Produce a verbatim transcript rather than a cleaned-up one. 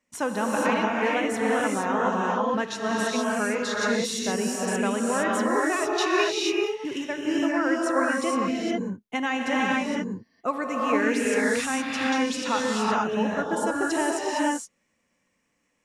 So dumb, but I didn't realize we were allowed, much less encouraged, to study spelling words. We're not cheating. You either knew the words or you didn't. And I didn't. Over the years, kind teachers taught me that the whole purpose of the test